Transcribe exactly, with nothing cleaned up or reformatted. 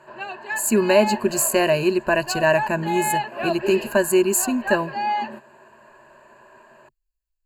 Se o médico disser a ele para tirar a camisa, ele tem que fazer isso então.